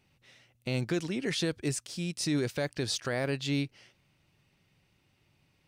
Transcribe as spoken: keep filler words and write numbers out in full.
And good leadership is key to effective strategy